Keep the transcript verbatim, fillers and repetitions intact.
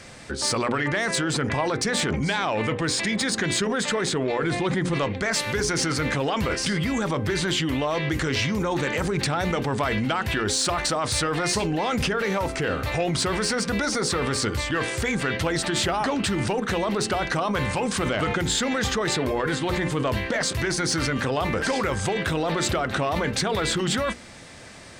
Celebrity dancers and politicians. Now, the prestigious Consumers' Choice Award is looking for the best businesses in Columbus. Do you have a business you love because you know that every time they'll provide knock-your-socks-off service? From lawn care to healthcare, home services to business services, your favorite place to shop. Go to vote columbus dot com and vote for them. The Consumers' Choice Award is looking for the best businesses in Columbus. Go to vote columbus dot com and tell us who's your